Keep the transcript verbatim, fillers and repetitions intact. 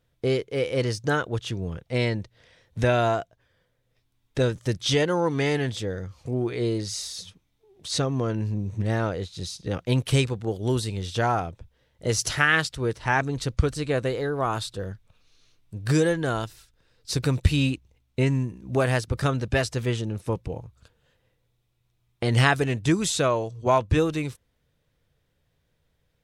It, it it is not what you want. And the the the general manager, who is someone who now is just, you know, incapable of losing his job, is tasked with having to put together a roster good enough to compete in what has become the best division in football, and having to do so while building